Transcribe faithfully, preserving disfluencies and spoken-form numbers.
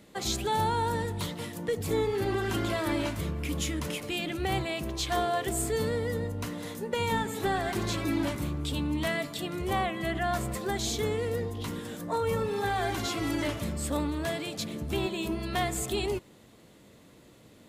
Başlar bütün bu hikaye küçük bir melek çağrısı. Beyazlar içinde kimler kimlerle rastlaşır. Oyunlar içinde sonlar hiç bilinmez ki.